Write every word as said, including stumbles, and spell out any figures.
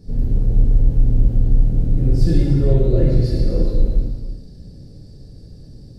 In the city, we drove the lazy signals.